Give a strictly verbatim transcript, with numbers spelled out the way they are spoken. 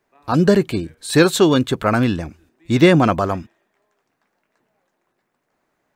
అందరికీ శిరస్సు వంచి ప్రణమిల్లాం. ఇదే మన బలం.